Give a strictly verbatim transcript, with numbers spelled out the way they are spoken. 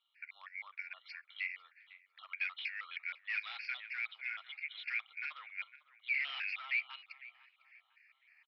More, more messages are coming down really quickly. Last night, I think you just dropped another one. Yeah, I'm, I'm